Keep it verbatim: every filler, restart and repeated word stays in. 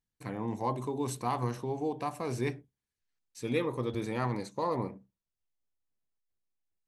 Cara, era um hobby que eu gostava, eu acho que eu vou voltar a fazer. Você lembra quando eu desenhava na escola, mano?